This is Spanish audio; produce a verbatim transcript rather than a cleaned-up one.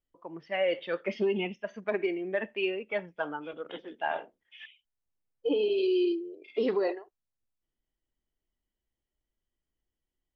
cómo se ha hecho que su dinero está súper bien invertido y que se están dando los resultados. Y, y bueno,